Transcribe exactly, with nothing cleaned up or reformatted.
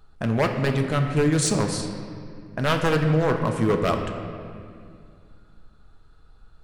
And what made you come here yourselves? And are there any more of you about?